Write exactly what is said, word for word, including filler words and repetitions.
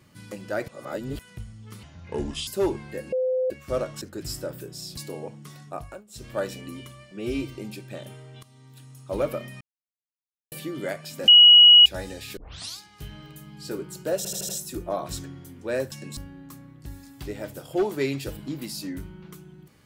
And I was told that the products and good stuff is store are unsurprisingly made in Japan. However, a few racks that China shows. So it's best to ask where it's in. They have the whole range of Ibisu